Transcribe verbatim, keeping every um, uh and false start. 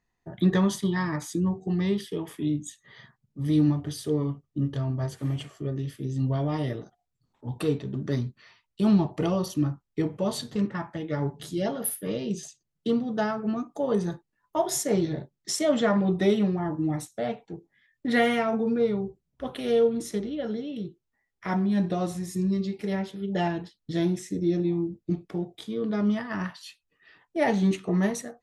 Então, assim, ah, se no começo eu fiz, vi uma pessoa, então, basicamente eu fui ali e fiz igual a ela. Ok, tudo bem. Em uma próxima, eu posso tentar pegar o que ela fez e mudar alguma coisa. Ou seja, se eu já mudei um algum aspecto, já é algo meu, porque eu inseri ali a minha dosezinha de criatividade, já inseri ali um, um pouquinho da minha arte. E a gente começa